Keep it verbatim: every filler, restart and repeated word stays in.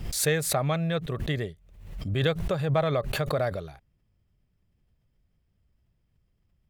ସେ ସାମାନ୍ୟ ତ୍ରୁଟିରେ, ବିରକ୍ତ ହେବାର ଲକ୍ଷ୍ୟ କରାଗଲା ।